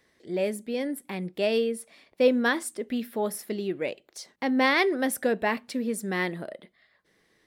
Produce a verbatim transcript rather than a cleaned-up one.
lesbians and gays, they must be forcefully raped. A man must go back to his manhood.